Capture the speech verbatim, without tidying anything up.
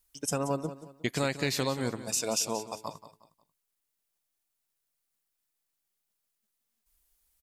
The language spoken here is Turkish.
Hiç de tanımadım. Yakın arkadaş olamıyorum mesela Seval'la falan.